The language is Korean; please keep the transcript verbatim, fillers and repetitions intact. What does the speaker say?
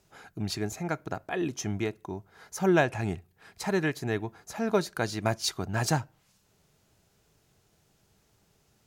음식은 생각보다 빨리 준비했고 설날 당일 차례를 지내고 설거지까지 마치고 나자